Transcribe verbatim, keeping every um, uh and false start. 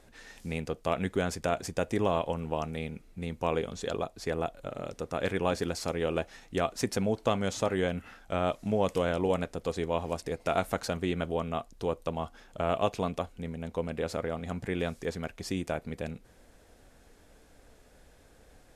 niin tota, nykyään sitä, sitä tilaa on vaan niin, niin paljon siellä, siellä ää, tota, erilaisille sarjoille. Ja sitten se muuttaa myös sarjojen ää, muotoa ja luonnetta tosi vahvasti, että F X:n viime vuonna tuottama ää, Atlanta-niminen komediasarja on ihan briljantti esimerkki siitä, että miten